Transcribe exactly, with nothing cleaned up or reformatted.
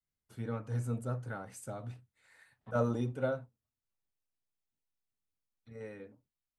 viram há dez anos atrás, sabe? Da letra. É,